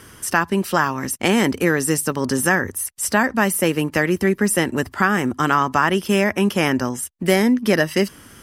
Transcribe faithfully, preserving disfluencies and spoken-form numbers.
stopping flowers, and irresistible desserts. Start by saving thirty-three percent with Prime on all body care and candles. Then get a fifty